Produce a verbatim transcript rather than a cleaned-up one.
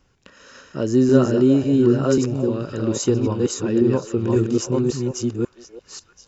Aziza Ali, Wen Jinhua, and Lucien Wang. Are you not familiar with these names?